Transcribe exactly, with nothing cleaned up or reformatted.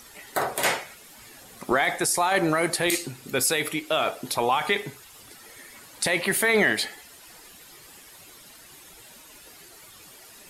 Rack the slide and rotate the safety up. To lock it, take your fingers,